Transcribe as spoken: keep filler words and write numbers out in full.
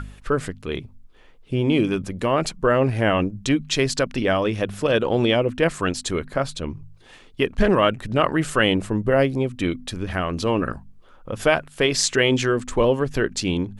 perfectly. He knew that the gaunt brown hound Duke chased up the alley had fled only out of deference to a custom. Yet Penrod could not refrain from bragging of Duke to the hound's owner. A fat-faced stranger of twelve or thirteen,